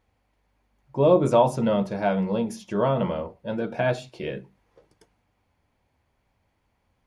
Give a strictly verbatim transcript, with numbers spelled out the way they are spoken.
Globe is also known to having links to Geronimo and the Apache Kid.